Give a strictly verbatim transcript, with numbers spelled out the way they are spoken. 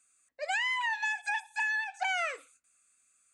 Banana! Those are sandwiches!